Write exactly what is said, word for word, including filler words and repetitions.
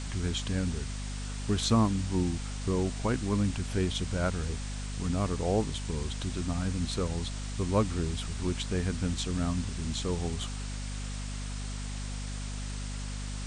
to his standard were some who, though quite willing to face a battery, were not at all disposed to deny themselves the luxuries with which they had been surrounded in Soho's